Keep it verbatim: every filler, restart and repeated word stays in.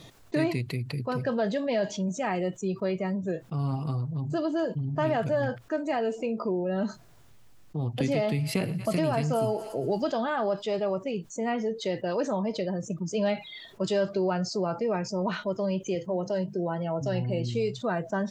对对对对对，根本就没有停下来的机会，这样子。啊啊啊！是不是代表这更加的辛苦呢？哦，对对对，像我对我来说，我我不懂啊。我觉得我自己现在是觉得，为什么我会觉得很辛苦，是因为我觉得读完书啊，对我来说，哇，我终于解脱，我终于读完了，我终于可以去出来赚